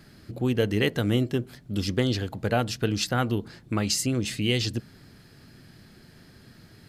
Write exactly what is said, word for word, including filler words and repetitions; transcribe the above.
Cuida diretamente dos bens recuperados pelo Estado, mas sim os fiéis de